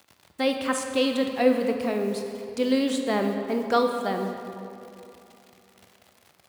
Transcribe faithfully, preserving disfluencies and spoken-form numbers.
They cascaded over the cones, deluged them, engulfed them.